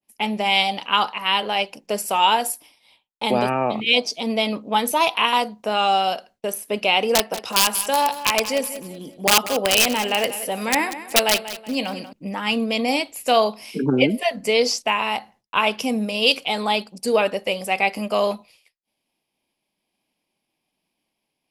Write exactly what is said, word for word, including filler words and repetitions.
and then I'll add like the sauce and the Wow. spinach. And then once I add the the spaghetti, like the pasta, I just walk away and I let it simmer for like, you know, nine minutes. So it's Hmm. a dish that I can make and like do other things. Like I can go